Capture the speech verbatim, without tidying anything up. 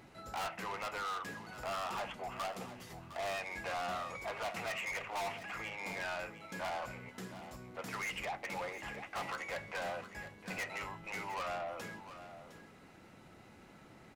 uh, through another uh, high school friend, and uh, as that connection gets lost between uh, um, through age gap, anyways, it's tougher to get uh, to get new new. Uh,